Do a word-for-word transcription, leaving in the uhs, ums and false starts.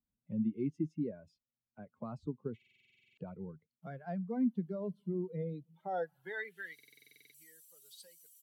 and the A C C S at classical christian dot org. All right, I'm going to go through a part very, very here for the sake of